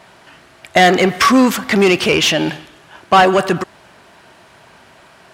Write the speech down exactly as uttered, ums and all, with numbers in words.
and improve communication by what the